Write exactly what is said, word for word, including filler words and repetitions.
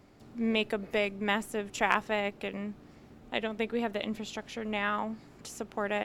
make a big mess of traffic, and I don't think we have the infrastructure now to support it.